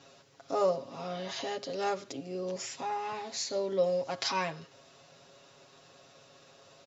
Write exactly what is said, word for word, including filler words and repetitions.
Oh, I had loved you for so long a time.